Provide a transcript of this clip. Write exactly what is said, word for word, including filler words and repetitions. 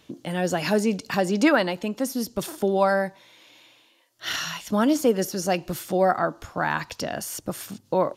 And I was like, how's he, how's he doing? I think this was before, I want to say this was like before our practice, before, or